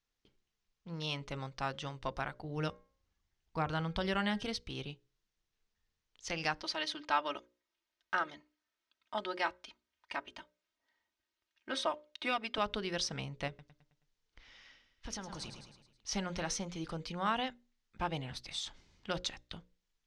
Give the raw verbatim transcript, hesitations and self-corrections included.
Niente montaggio un po' paraculo. Guarda, non toglierò neanche i respiri. Se il gatto sale sul tavolo, amen. Ho due gatti, capita. Lo so, ti ho abituato diversamente. Facciamo così. Se non te la senti di continuare, va bene lo stesso. Lo accetto.